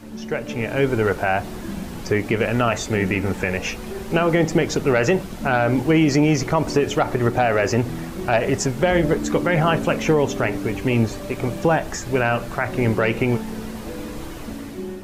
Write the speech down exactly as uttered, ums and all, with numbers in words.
stretching it over the repair to give it a nice, smooth, even finish. Now we're going to mix up the resin. Um, we're using Easy Composites Rapid Repair Resin. Uh, it's, a very, it's got very high flexural strength, which means it can flex without cracking and breaking.